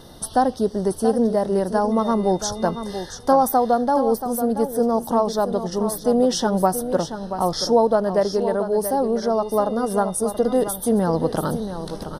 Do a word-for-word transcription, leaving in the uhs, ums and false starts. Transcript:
кепілді тегін дәрілерді алмаған болып шықты. Талас ауданында осыныз медициналық құрал жабдық жұмыс істемей шаң басып тұр. Ал Шу ауданы дәрігерлері болса өз жалақыларына заңсыз түрде үстеме алып отырған.